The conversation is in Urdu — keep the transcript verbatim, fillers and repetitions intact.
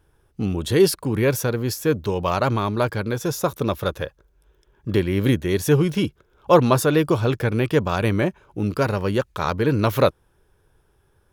مجھے اس کورئیر سروس سے دوبارہ معاملہ کرنے سے سخت نفرت ہے۔ ڈیلیوری دیر سے ہوئی تھی اور مسئلے کو حل کرنے کے بارے میں ان کا رویہ قابل نفرت۔